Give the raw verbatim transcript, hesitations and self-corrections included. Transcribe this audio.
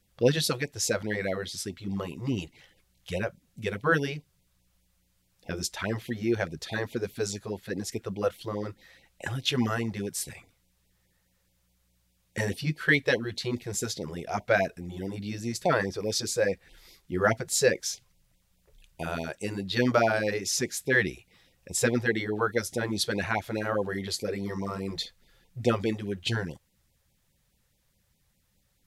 But let's just don't get the seven or eight hours of sleep you might need. Get up, get up early. Have this time for you. Have the time for the physical fitness. Get the blood flowing, and let your mind do its thing. And if you create that routine consistently, up at, and you don't need to use these times, but let's just say you're up at six, uh, in the gym by six thirty. At seven thirty, your workout's done. You spend a half an hour where you're just letting your mind dump into a journal.